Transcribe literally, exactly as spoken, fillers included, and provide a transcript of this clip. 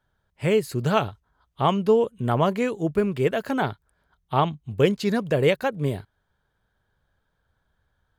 ᱦᱮᱭ ᱥᱩᱫᱷᱟ, ᱟᱢ ᱫᱚ ᱱᱟᱣᱟ ᱜᱮ ᱩᱯᱮᱢ ᱜᱮᱫ ᱟᱠᱟᱱᱟ ! ᱟᱢ ᱵᱟᱹᱧ ᱪᱤᱱᱦᱟᱹᱯ ᱫᱟᱲᱮᱭᱟᱠᱟᱫ ᱢᱮᱭᱟ !